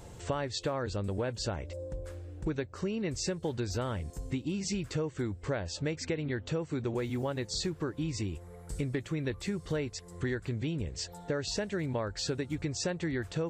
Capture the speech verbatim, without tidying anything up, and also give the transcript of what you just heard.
five stars on the website. With a clean and simple design, the Easy Tofu Press makes getting your tofu the way you want it super easy. In between the two plates, for your convenience, there are centering marks so that you can center your tofu